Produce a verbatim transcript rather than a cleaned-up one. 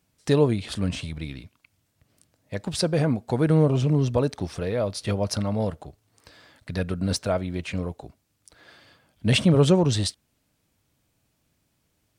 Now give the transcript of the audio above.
stylových slunečních brýlí. Jakub se během covidu rozhodnul zbalit kufry a odstěhovat se na Mahorku, kde dodnes tráví většinu roku. V dnešním rozhovoru zjistí,